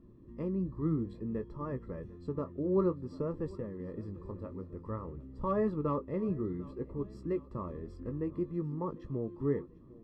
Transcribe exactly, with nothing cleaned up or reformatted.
Any grooves in their tyre tread so that all of the surface area is in contact with the ground. Tyres without any grooves are called slick tyres, and they give you much more grip.